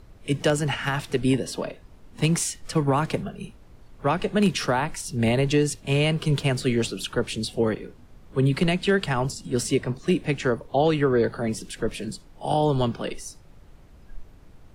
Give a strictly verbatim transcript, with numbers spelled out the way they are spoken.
It doesn't have to be this way. Thanks to Rocket Money. Rocket Money tracks, manages, and can cancel your subscriptions for you. When you connect your accounts, you'll see a complete picture of all your recurring subscriptions all in one place.